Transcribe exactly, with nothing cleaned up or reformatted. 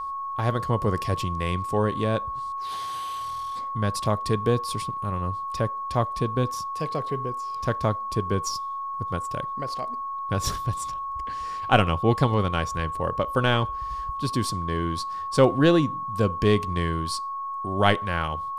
I haven't come up with a catchy name for it yet. Mets Talk Tidbits or something. I don't know. Tech Talk Tidbits. Tech Talk Tidbits. Tech Talk Tidbits with Mets Tech. Mets Talk. Mets, Mets Talk. I don't know. We'll come up with a nice name for it. But for now, just do some news. So really the big news right now